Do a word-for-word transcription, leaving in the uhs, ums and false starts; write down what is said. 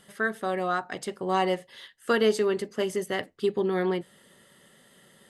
for a photo op. I took a lot of footage. I went to places that people normally